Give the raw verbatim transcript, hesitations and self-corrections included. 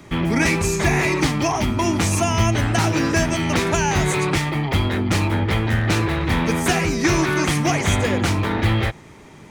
But each day the world moves on and now we live in the past. But say youth is wasted.